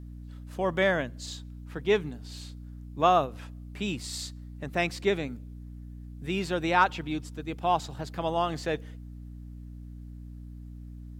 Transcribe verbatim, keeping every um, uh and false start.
forbearance, forgiveness, love, peace, and thanksgiving. These are the attributes that the apostle has come along and said,